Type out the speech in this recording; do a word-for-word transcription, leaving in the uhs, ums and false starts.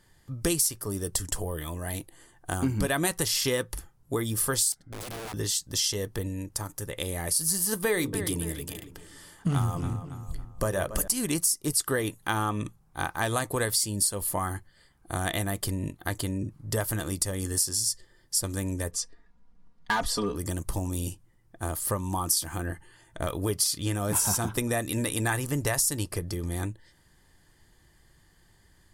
basically the tutorial, right? Um, mm-hmm. But I'm at the ship where you first get the, sh- the ship and talk to the A I. So this is the very, very beginning very, of the game. Mm-hmm. Um, um, but uh, but dude, it's it's great. Um, I, I like what I've seen so far, uh, and I can I can definitely tell you this is something that's absolutely going to pull me uh, from Monster Hunter, uh, which you know it's something that in, in not even Destiny could do, man.